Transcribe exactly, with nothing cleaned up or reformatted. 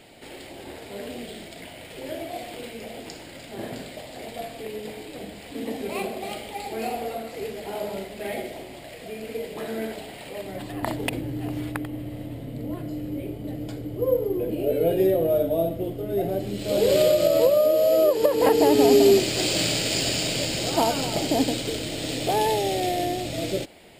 Ready? All right, one, two, three, happy Friday.